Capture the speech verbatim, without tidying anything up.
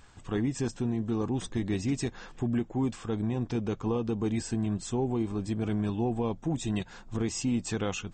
В правительственной белорусской газете публикуют фрагменты доклада Бориса Немцова и Владимира Милова о Путине. В России тираж